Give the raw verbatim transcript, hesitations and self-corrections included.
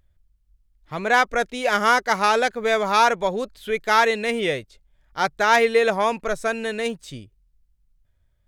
हमरा प्रति अहाँक हालक व्यवहार बहुत स्वीकार्य नहि अछि आ ताहिलेल हम प्रसन्न नहि छी।